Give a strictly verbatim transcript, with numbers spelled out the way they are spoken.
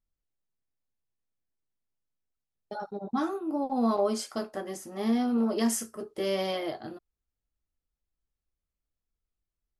いや、もうマンゴーは美味しかったですね。もう安くて、あの、